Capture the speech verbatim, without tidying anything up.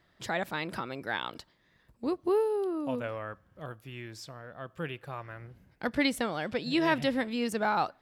try to find common ground. Woo woo. Although our, our views are, are pretty common. Are pretty similar, but you have different views about